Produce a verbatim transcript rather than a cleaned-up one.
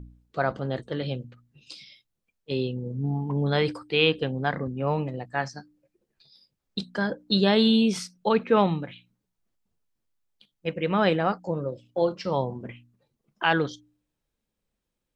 para ponerte el ejemplo, en, un- en una discoteca, en una reunión, en la casa, y, ca- y hay s- ocho hombres. Mi prima bailaba con los ocho hombres. A los